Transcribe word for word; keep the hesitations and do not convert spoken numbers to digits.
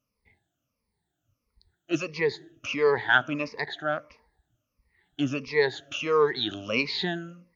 Is it just pure happiness extract? Is it just pure elation?